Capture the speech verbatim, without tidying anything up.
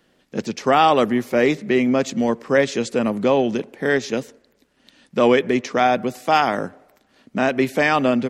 that the trial of your faith, being much more precious than of gold that perisheth, though it be tried with fire, might be found unto